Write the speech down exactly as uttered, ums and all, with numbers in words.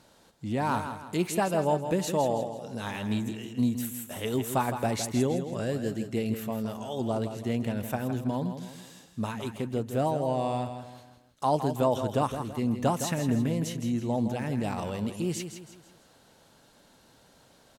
Ja, ik sta daar wel best wel, nou ja, niet, niet heel vaak bij stil. Hè, dat ik denk van, oh, laat ik eens denken aan een vuilnisman. Maar ik heb dat wel uh, altijd wel gedacht. Ik denk, dat zijn de mensen die het land draaiende houden. En de eerste